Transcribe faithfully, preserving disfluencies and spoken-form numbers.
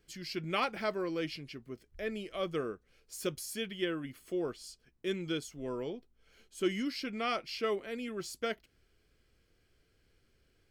You should not have a relationship with any other subsidiary force in this world. So you should not show any respect